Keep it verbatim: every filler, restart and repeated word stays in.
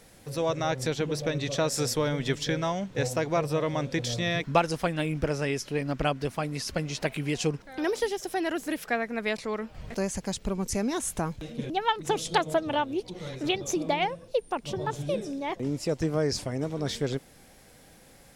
Bardzo ładna akcja, żeby spędzić czas ze swoją dziewczyną. Jest tak bardzo romantycznie. Bardzo fajna impreza jest tutaj, naprawdę fajnie spędzić taki wieczór. No myślę, że jest to fajna rozrywka tak na wieczór. To jest jakaś promocja miasta. Nie mam co z czasem robić, więc idę i patrzę na film, nie? Inicjatywa jest fajna, bo na świeży